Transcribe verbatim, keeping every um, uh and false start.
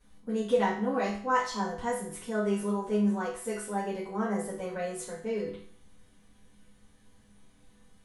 When you get up north, watch how the peasants kill these little things like six-legged iguanas that they raise for food.